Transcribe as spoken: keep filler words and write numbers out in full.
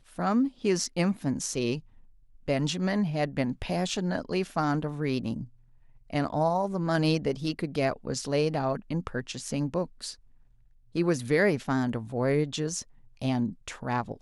From his infancy, Benjamin had been passionately fond of reading, and all the money that he could get was laid out in purchasing books. He was very fond of voyages and travel.